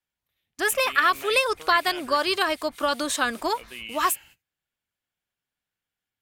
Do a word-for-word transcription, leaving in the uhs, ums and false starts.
जसले आफूले उत्पादन गरिरहेको प्रदूषणको वास्तव